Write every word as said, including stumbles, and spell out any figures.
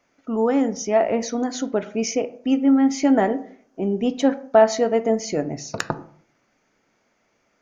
Fluencia es una superficie bidimensional en dicho espacio de tensiones.